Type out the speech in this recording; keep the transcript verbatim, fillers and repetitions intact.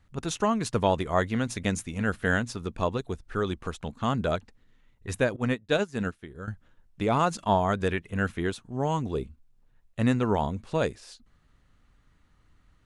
But the strongest of all the arguments against the interference of the public with purely personal conduct is that when it does interfere, the odds are that it interferes wrongly and in the wrong place.